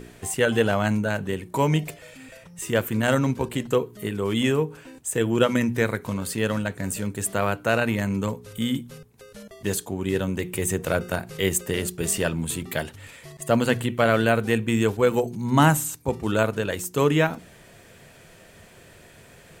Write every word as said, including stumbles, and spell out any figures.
especial de la banda del cómic. Si afinaron un poquito el oído, seguramente reconocieron la canción que estaba tarareando y descubrieron de qué se trata este especial musical. Estamos aquí para hablar del videojuego más popular de la historia,